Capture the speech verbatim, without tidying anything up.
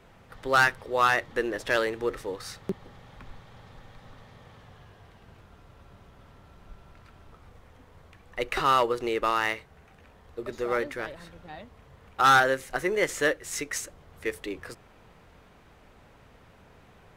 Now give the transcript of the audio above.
black, white, then the Australian Border Force. A car was nearby. Look at the road tracks. Uh, I think they're six fifty. Cause